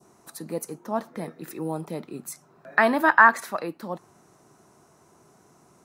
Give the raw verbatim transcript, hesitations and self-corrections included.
to get a third term if he wanted it. I never asked for a third